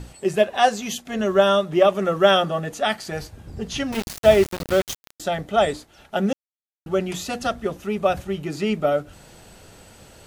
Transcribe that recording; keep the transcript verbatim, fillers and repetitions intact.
is that as you spin around the oven around on its axis, the chimney stays in virtually the same place. And this is when you set up your three by three gazebo,